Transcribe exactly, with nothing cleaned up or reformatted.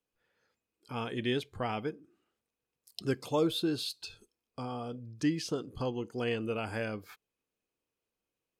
Uh, it is private. The closest uh, decent public land that I have